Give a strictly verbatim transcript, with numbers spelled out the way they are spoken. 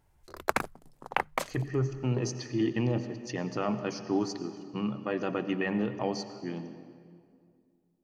Kipplüften ist viel ineffizienter als Stoßlüften, weil dabei die Wände auskühlen.